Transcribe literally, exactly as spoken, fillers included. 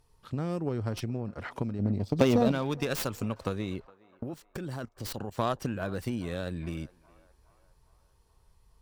خنار ويهاجمون الحكومة اليمنية. طيب أنا ودي أسأل في النقطة ذي، وفق كل هالتصرفات العبثية اللي